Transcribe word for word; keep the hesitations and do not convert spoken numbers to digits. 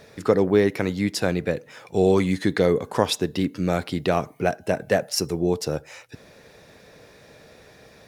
you've got a weird kind of U-turny bit, or you could go across the deep, murky, dark black de- depths of the water.